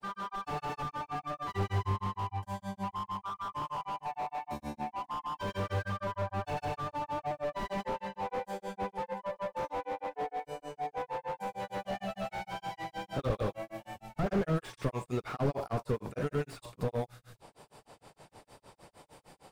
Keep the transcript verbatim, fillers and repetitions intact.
Hello, I'm Eric Strong from the Palo Alto Veterans Hospital